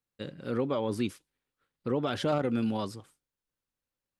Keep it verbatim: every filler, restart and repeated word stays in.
ربع وظيفة، ربع شهر من موظف.